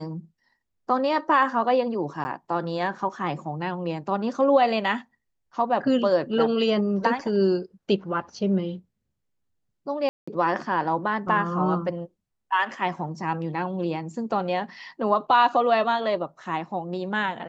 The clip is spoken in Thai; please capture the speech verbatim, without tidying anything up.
ตอนเนี้ยป้าเขาก็ยังอยู่ค่ะตอนเนี้ยเขาขายของหน้าโรงเรียนตอนนี้เขารวยเลยนะเขาแบบคือเปิดแบบโรงเรียนก็ร้านคือติดวัดใช่ไหมโรงเรียนติดวัดค่ะแล้วบ้านอ๋อป้าเขาอะเป็นร้านขายของชำอยู่หน้าโรงเรียนซึ่งตอนเนี้ยหนูว่าป้าเขารวยมากเลยแบบขายของดีมากอะไร